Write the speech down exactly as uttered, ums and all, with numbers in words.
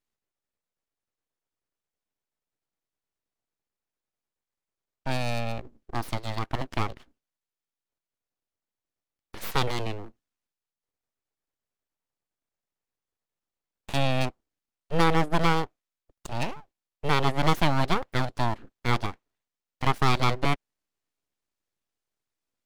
Eh, no se llega a colocar sinónimo. Eh, manos de la... ¿Qué? Manos de la cebolla, autor. Ah, ya. Rafael Alberto.